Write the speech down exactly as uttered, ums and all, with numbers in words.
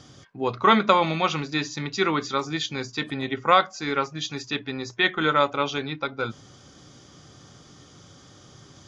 Вот. Кроме того, мы можем здесь имитировать различные степени рефракции, различные степени спекуляра отражений и так далее.